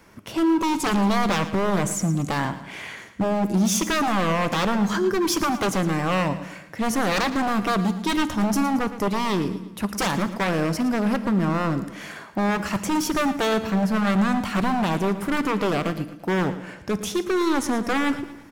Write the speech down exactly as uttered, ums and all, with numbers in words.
캔디 장르라고 왔습니다. 음, 이 시간에요. 나름 황금 시간대잖아요. 그래서 여러분에게 미끼를 던지는 것들이 적지 않을 거예요. 생각을 해보면. 어, 같은 시간대에 방송하는 다른 라디오 프로들도 여럿 있고 또 티비에서도